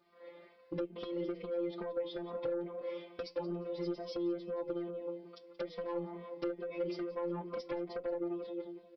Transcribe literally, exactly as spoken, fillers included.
De ustedes definidos como persona, pero bueno, esto no sé si es así, es mi opinión personal. Yo creo que el ser humano está hecho para vivir.